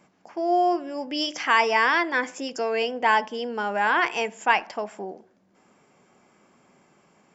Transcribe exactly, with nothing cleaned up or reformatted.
Kuih Ubi Kayu Nasi Goreng Daging Merah and Fried Tofu